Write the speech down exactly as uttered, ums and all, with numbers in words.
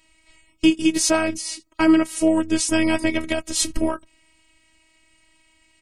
He, he decides, I'm going to forward this thing. I think I've got the support.